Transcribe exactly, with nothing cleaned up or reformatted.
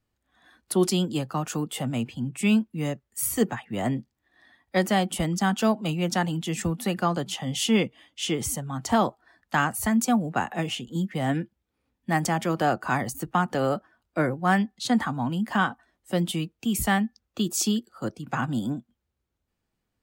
租金也高出全美平均约四百元。而在全加州每月家庭支出最高的城市是 San Mateo， 达三千五百二十一元。南加州的卡尔斯巴德、尔湾、圣塔莫尼卡分居第三、第七和第八名。